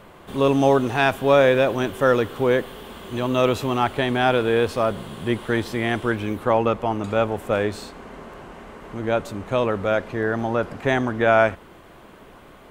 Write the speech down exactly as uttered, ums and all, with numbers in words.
A little more than halfway, that went fairly quick. You'll notice when I came out of this, I decreased the amperage and crawled up on the bevel face. We got some color back here. I'm gonna let the camera guy